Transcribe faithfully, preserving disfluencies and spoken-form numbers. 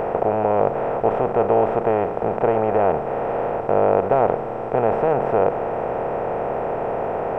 acum o sută, două sute, trei mii de ani. Dar, în esență,